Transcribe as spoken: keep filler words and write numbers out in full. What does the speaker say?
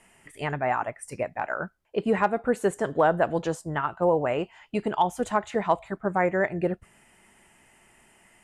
antibiotics to get better. If you have a persistent bleb that will just not go away, you can also talk to your healthcare provider and get a